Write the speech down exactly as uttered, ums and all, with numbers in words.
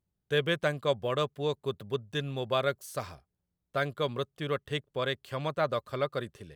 ତେବେ ତାଙ୍କ ବଡ଼ ପୁଅ କୁତ୍‌ବୁଦ୍ଦିନ୍ ମୁବାରକ୍ ଶାହ୍ ତାଙ୍କ ମୃତ୍ୟୁର ଠିକ୍ ପରେ କ୍ଷମତା ଦଖଲ କରିଥିଲେ ।